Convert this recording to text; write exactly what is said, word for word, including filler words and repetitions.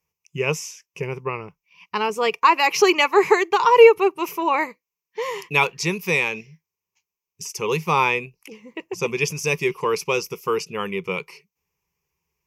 Yes, Kenneth Branagh. And I was like, I've actually never heard the audiobook before. Now, Jim Than is totally fine. So Magician's Nephew, of course, was the first Narnia book